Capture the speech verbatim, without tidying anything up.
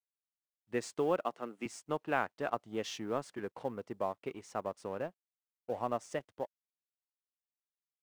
Det står at han visstnok lærte at Jeshua skulle komme tilbake i sabbatsåret, og han har sett på